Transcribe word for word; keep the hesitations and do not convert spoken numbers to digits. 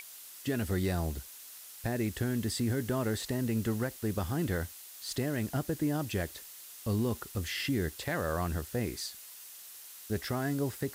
Jennifer yelled. Patty turned to see her daughter standing directly behind her, staring up at the object, a look of sheer terror on her face. The triangle fixed